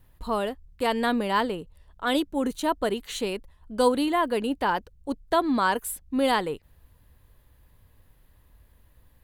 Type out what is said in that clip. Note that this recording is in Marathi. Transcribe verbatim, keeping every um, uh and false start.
फळ त्यांना मिळाले आणि पुढच्या परीक्षेत गौरीला गणितात उत्तम मार्क्स मिळाले.